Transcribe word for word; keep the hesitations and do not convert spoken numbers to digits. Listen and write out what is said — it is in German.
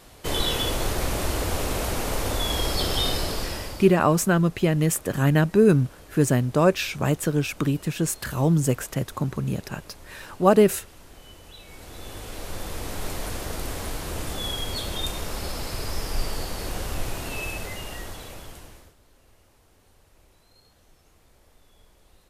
Die der Ausnahmepianist Rainer Böhm für sein deutsch-schweizerisch-britisches Traumsextett komponiert hat. What If?